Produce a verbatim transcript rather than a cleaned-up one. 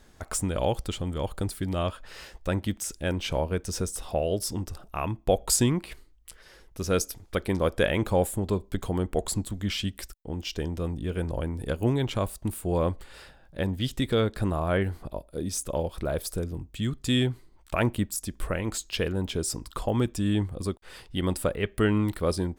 Erwachsene auch, da schauen wir auch ganz viel nach. Dann gibt es ein Genre, das heißt Hauls und Unboxing. Das heißt, da gehen Leute einkaufen oder bekommen Boxen zugeschickt und stellen dann ihre neuen Errungenschaften vor. Ein wichtiger Kanal ist auch Lifestyle und Beauty. Dann gibt es die Pranks, Challenges und Comedy. Also jemand veräppeln, quasi